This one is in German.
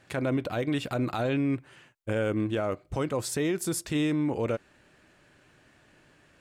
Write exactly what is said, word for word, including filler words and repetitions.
kann damit eigentlich an allen ähm, ja, Point-of-Sale-Systemen oder